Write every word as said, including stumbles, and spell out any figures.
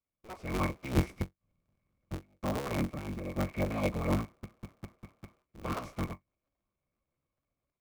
semantista. Paura infrangere qualche regola? Basta.